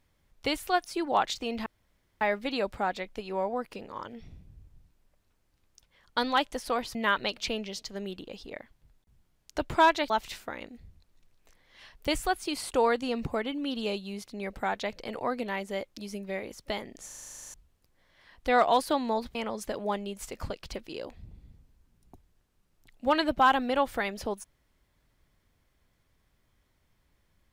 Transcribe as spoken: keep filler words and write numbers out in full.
This lets you watch the entire video project that you are working on. Unlike the source, not make changes to the media here. The project left frame. This lets you store the imported media used in your project and organize it using various bins. There are also multiple panels that one needs to click to view. One of the bottom middle frames holds